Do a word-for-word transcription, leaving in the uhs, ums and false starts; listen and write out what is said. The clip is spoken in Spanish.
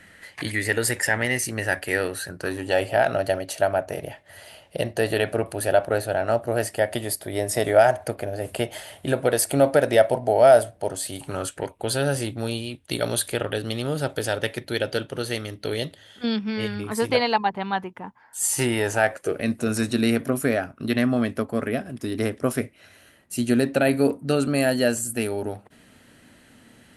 Y yo hice los exámenes y me saqué dos. Entonces yo ya dije, ah, no, ya me eché la materia. Entonces yo le propuse a la profesora, no, profe, es que, a que yo estudié en serio harto, que no sé qué. Y lo peor es que uno perdía por bobadas, por signos, por cosas así muy, digamos que errores mínimos, a pesar de que tuviera todo el procedimiento bien. Ujú, Eh, eso sí, la... tiene la matemática. sí, exacto. Entonces yo le dije, profe, ah, yo en ese momento corría, entonces yo le dije, profe, si yo le traigo dos medallas de oro,